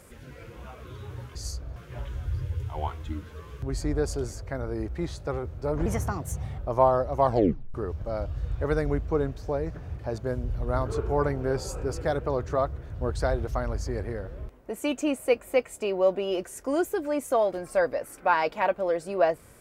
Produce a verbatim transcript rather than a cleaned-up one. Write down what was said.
I want to. We see this as kind of the piece de resistance of our of our whole group. Uh, everything we put in play has been around supporting this this Caterpillar truck. We're excited to finally see it here. The C T six sixty will be exclusively sold and serviced by Caterpillar's U S